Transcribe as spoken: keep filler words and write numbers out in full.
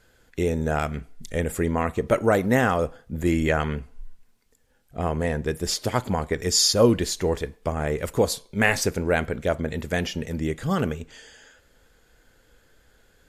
in um, in a free market. But right now, the um, oh man, the, the stock market is so distorted by, of course, massive and rampant government intervention in the economy.